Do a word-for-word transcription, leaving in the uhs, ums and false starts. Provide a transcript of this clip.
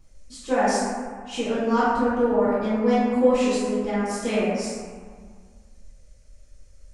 Stressed, she unlocked her door and went cautiously downstairs.